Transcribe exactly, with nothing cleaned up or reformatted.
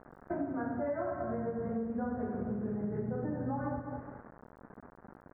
Más cero en vez de veintidós aquí simplemente. Entonces no es